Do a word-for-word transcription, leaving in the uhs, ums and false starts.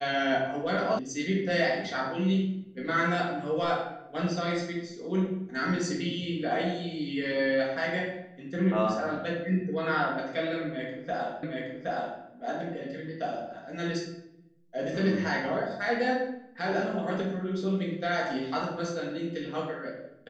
آآ هو أنا آه الCV بتاعي شعبولي، بمعنى إن هو one size fits all. أنا عامل CV لأي حاجة interview آه. بتسأل على الback end وأنا باتكلم كdata كdata باقدّم كinterview data analyst. دي تالت إمم. حاجة. رابع حاجة، هل أنا مهارات الproblem solving بتاعتي حاطط مثلًا link لhacker